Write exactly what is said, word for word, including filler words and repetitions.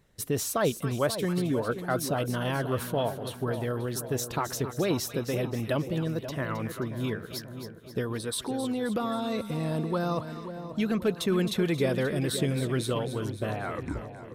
this site in western New York outside Niagara Falls where there was this toxic waste that they had been dumping in the town for years. There was a school nearby, and, well, you can put two and two together and assume the result was bad.